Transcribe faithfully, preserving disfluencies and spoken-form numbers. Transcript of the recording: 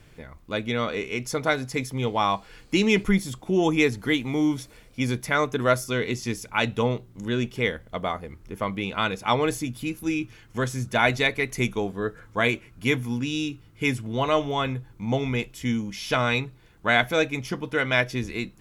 You know, like, you know, it, it sometimes it takes me a while. Damian Priest is cool. He has great moves. He's a talented wrestler. It's just I don't really care about him, if I'm being honest. I want to see Keith Lee versus Dijak at TakeOver, right? Give Lee his one-on-one moment to shine, right? I feel like in triple threat matches, it